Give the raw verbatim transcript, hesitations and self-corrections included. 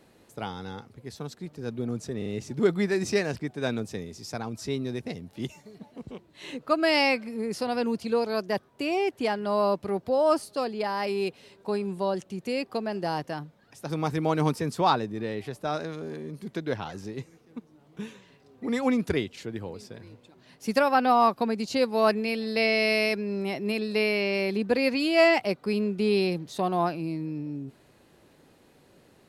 strana, perché sono scritte da due nonsenesi, due guide di Siena scritte da nonsenesi, sarà un segno dei tempi. Come sono venuti loro da te? Ti hanno proposto? Li hai coinvolti te? Com'è andata? È stato un matrimonio consensuale, direi, c'è stato in tutti e due i casi. Un, un intreccio di cose. Si trovano, come dicevo, nelle, nelle librerie e quindi sono in